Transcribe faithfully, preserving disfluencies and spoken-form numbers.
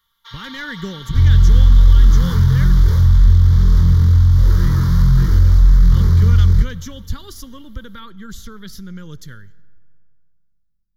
By Marigolds, we got Joel on the line. Joel, you there? I'm good, I'm good. Joel, tell us a little bit about your service in the military.